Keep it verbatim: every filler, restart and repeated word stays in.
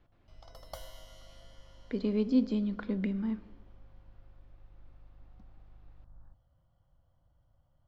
переведи денег любимой